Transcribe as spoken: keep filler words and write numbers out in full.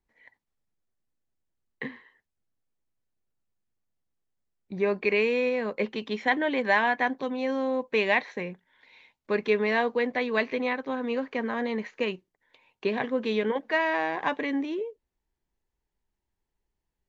Yo creo, es que quizás no les daba tanto miedo pegarse, porque me he dado cuenta, igual tenía hartos amigos que andaban en skate, que es algo que yo nunca aprendí.